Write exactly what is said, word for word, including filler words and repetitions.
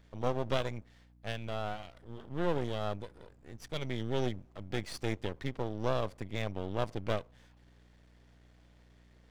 mobile betting, and uh, really, uh, it's going to be really a big state there. People love to gamble, love to bet.